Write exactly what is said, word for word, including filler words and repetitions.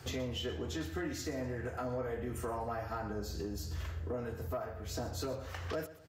changed it, which is pretty standard on what I do for all my Hondas, is run at the five percent. So let's